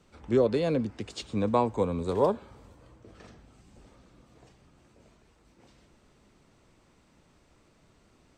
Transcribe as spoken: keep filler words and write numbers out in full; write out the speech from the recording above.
Bu yoqda yana bitta kichkina balkonimiz bor.